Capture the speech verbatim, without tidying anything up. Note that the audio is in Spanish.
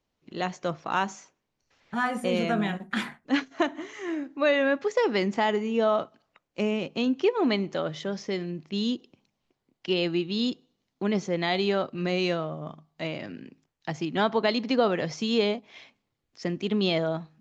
Last of Us. Ay, sí, yo Em, también. bueno, me puse a pensar, digo, eh, ¿en qué momento yo sentí que viví un escenario medio em, así, no apocalíptico, pero sí de sentir miedo?